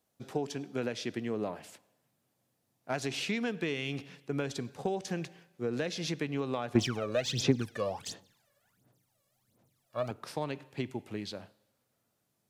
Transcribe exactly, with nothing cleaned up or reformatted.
important relationship in your life. As a human being, the most important relationship in your life is your relationship with God. I'm a chronic people pleaser.